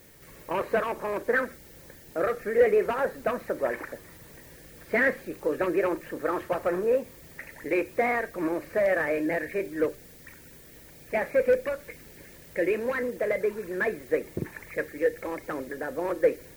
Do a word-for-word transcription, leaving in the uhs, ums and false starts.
en se rencontrant, refluaient les vases dans ce golfe. C'est ainsi qu'aux environs de Sous-François Ier, les terres commencèrent à émerger de l'eau. C'est à cette époque que les moines de l'abbaye de Maillezais, chef-lieu de canton de la Vendée,